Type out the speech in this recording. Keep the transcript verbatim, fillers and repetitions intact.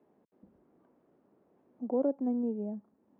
город на неве